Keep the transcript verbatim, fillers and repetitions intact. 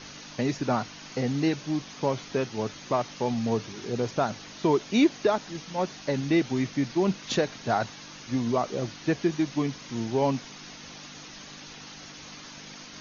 Can you see that? Enable trusted what platform module. You understand? So if that is not enabled, if you don't check that, you are definitely going to run